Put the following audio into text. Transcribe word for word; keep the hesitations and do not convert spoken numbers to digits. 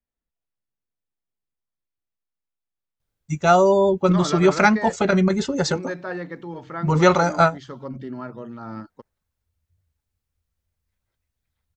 Indicado cuando No, la subió verdad es Franco que fue la misma que subía, un ¿cierto? detalle que tuvo Franco Volvió es al... que re- no a- quiso continuar con la...